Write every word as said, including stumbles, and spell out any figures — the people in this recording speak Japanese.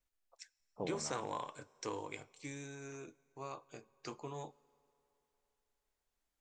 りょうさんそうなん。は、えっと、野球は、えっと、この